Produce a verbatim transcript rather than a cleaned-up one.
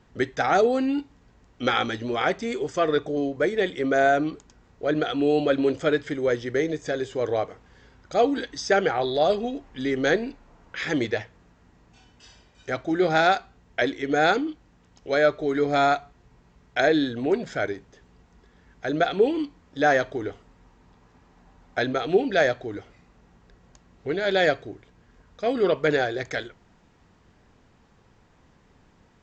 بالتعاون مع مجموعتي أفرق بين الإمام والمأموم والمنفرد في الواجبين الثالث والرابع. قول سمع الله لمن حمده يقولها الإمام ويقولها المنفرد. المأموم لا يقوله، المأموم لا يقوله، هنا لا يقول. قول ربنا لك